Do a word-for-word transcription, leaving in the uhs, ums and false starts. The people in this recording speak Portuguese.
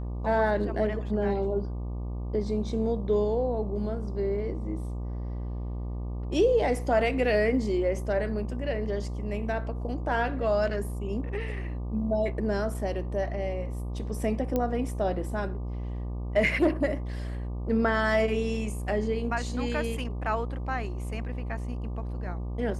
Ou Ah, você já mora em outro a- lugar? não, a gente mudou algumas vezes. E a história é grande, a história é muito grande, acho que nem dá pra contar agora, assim. Mas, não, sério, tá- é, tipo, senta que lá vem história, sabe? Mas a Mas nunca gente. assim, para outro país. Sempre ficar assim em Portugal.